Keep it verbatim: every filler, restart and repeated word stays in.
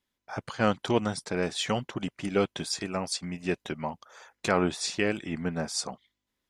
Après un tour d'installation, tous les pilotes s'élancent immédiatement car le ciel est menaçant.